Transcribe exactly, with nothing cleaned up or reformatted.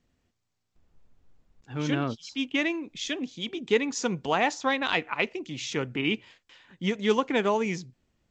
Who shouldn't knows? He be getting, shouldn't he be getting some blasts right now? I, I think he should be. You, you're looking at all these